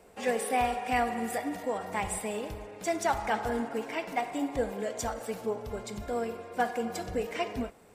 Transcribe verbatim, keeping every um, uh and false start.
Rời xe theo hướng dẫn của tài xế. Trân trọng cảm ơn quý khách đã tin tưởng lựa chọn dịch vụ của chúng tôi và kính chúc quý khách một